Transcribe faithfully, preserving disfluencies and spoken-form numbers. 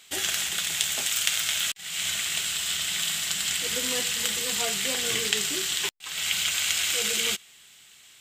मछली हल्दी देती